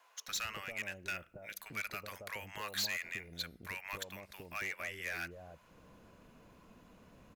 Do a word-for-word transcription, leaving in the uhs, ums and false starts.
Musta sanoinkin, että nyt kun vertaa tuohon Pro Maxiin, niin se Pro Max tuntuu aivan jäät.